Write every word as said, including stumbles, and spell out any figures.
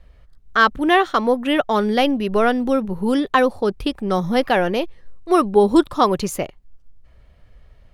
আপোনাৰ সামগ্ৰীৰ অনলাইন বিৱৰণবোৰ ভুল আৰু সঠিক নহয় কাৰণে মোৰ বহুত খং উঠিছে।